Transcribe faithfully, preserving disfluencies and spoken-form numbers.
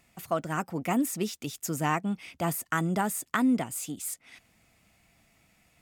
Frau Draco ganz wichtig zu sagen, dass anders anders hieß.